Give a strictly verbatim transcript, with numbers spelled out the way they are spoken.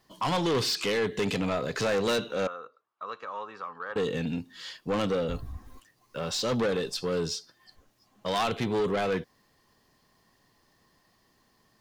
I'm a little scared thinking about that because I let uh, I look at all these on Reddit, and one of the uh, subreddits was a lot of people would rather